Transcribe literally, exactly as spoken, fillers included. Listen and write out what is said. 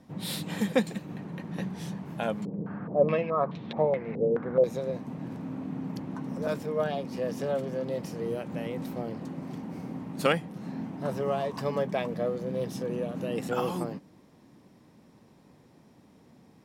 um, I may not call you because I said that's all right. Actually, I said I was in Italy that day. It's fine. Sorry? That's all right. I told my bank I was in Italy that day, so oh. It's fine.